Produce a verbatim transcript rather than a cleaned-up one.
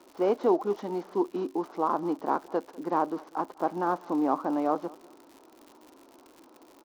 Sljedeće uključeni su i u slavni traktat Gradus ad Parnassum Johana Jozefa